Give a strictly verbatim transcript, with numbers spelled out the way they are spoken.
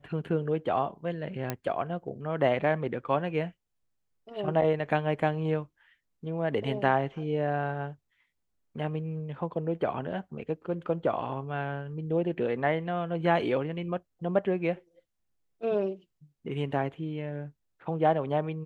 thường thường nuôi chó với lại à, chó nó cũng nó đẻ ra mấy đứa con đó kìa, sau Ừ. này nó càng ngày càng nhiều. Nhưng mà đến hiện Ừ. tại thì à, nhà mình không còn nuôi chó nữa, mấy cái con con chó mà mình nuôi từ trước đến nay nó nó già yếu cho nên mất nó mất rồi kìa. Ừ. Đến hiện tại thì à, không gian ở nhà mình